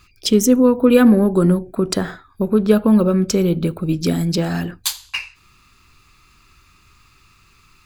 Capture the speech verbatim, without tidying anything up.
Kizibu okulya muwogo n'okkuta okuggyako nga bamuteeredde ku bijanjaalo.